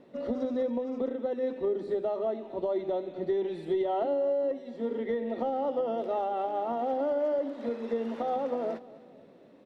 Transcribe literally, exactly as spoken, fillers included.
Күніне мың бір бәле көрсе дағай, Құдайдан күдер үзбей ай, жүрген халық ай, жүрген халық.